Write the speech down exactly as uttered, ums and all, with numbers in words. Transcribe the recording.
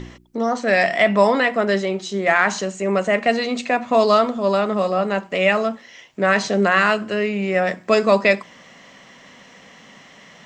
Nossa, é bom, né, quando a gente acha, assim, uma série, porque a gente fica rolando, rolando, rolando na tela, não acha nada e eh, põe qualquer